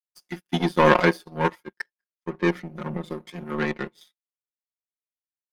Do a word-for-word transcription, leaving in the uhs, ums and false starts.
if these are isomorphic for different numbers of generators.